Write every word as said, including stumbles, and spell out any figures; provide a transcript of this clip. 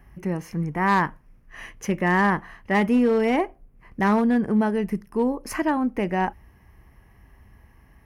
되었습니다. 제가 라디오에 나오는 음악을 듣고 살아온 때가